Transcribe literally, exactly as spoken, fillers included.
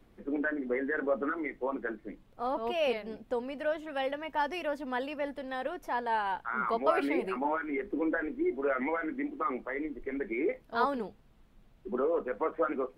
ఎత్తుకుంటానికి బయలుదేరిపోతున్నాం మీ phone కలిసి. Okay, తొమ్మిది రోజులు వెళ్ళడమే కాదు ఈ రోజు మళ్ళీ వెళ్తున్నారు, చాలా గొప్ప విషయం ఇది. అమ్మవారిని ఎత్తుకుంటానికి ఇప్పుడు అమ్మవారిని దింపుతాం పైనుంచి కిందకి. అవును, ఇప్పుడు తెప్పోత్సవానికి